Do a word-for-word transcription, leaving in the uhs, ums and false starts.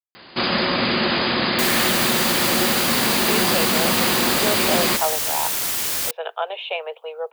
Newspaper, Deerfield Telegraph, was an unashamedly